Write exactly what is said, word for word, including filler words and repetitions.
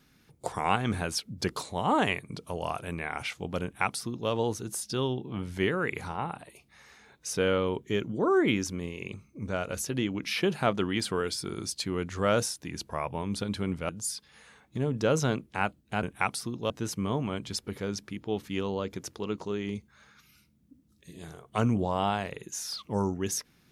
crime has declined a lot in Nashville, but in absolute levels, it's still very high. So it worries me that a city which should have the resources to address these problems and to invest, you know, doesn't at, at an absolute level at this moment just because people feel like it's politically, you know, unwise or risky.